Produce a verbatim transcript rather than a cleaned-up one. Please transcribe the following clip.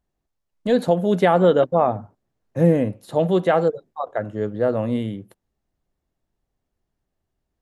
因为重复加热的话，哎，重复加热的话，感觉比较容易。